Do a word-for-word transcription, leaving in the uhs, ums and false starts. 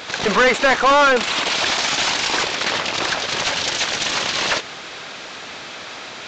Embrace that climb.